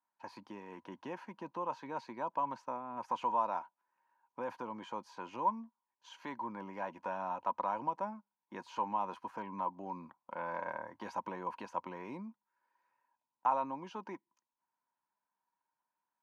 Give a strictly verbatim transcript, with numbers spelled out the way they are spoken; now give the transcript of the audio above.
Χάσει και, και κέφι και τώρα σιγά σιγά πάμε στα, στα σοβαρά. Δεύτερο μισό της σεζόν, σφίγγουν λιγάκι τα, τα πράγματα για τις ομάδες που θέλουν να μπουν ε, και στα play-off και στα play-in. Αλλά νομίζω ότι